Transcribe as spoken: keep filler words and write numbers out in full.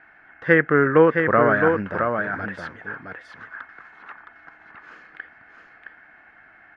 테이블로, 테이블로 돌아와야 한다, 돌아와야 한다고 말했습니다.